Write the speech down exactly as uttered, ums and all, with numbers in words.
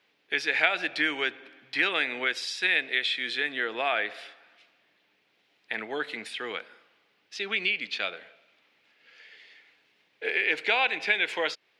is it has to do with dealing with sin issues in your life and working through it. See, we need each other. If God intended for us